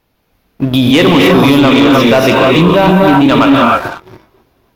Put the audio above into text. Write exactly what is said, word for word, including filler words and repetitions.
Guillermo estudió en la Universidad de Gotinga, en Dinamarca.